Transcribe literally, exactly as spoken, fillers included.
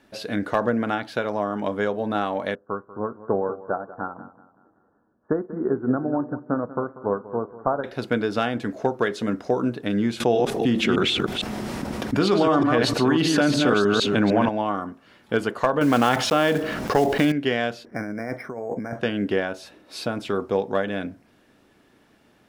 and carbon monoxide alarm available now at first alert store dot com. Safety is the number one concern of First Alert, so this product has been designed to incorporate some important and useful features. This alarm has three sensors in one alarm. It is a carbon monoxide, propane gas, and a natural methane gas sensor built right in.